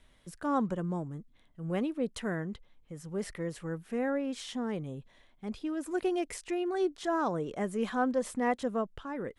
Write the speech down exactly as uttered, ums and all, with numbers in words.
He was gone but a moment, and when he returned, his whiskers were very shiny, and he was looking extremely jolly as he hummed a snatch of a pirate